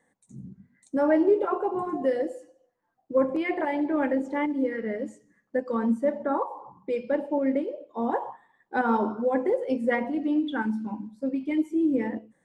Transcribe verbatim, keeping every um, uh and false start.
Now, when we talk about this, what we are trying to understand here is the concept of paper folding, or uh, what is exactly being transformed. So we can see here